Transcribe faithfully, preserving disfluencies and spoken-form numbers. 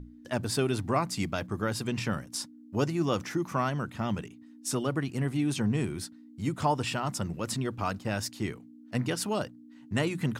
Episode is brought to you by Progressive Insurance. Whether you love true crime or comedy, celebrity interviews or news, you call the shots on what's in your podcast queue. And guess what? Now you can